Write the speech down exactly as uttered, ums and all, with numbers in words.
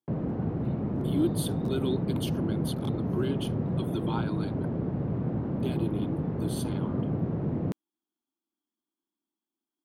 Mutes little instruments on the bridge of the violin, deadening the sound.